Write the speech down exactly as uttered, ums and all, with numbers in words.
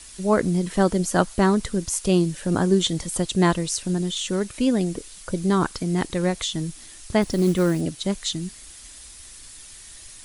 Wharton had felt himself bound to abstain from allusion to such matters from an assured feeling that he could not, in that direction, plant an enduring objection.